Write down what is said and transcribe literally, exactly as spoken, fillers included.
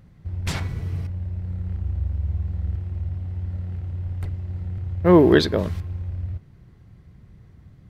Oh, where's it going?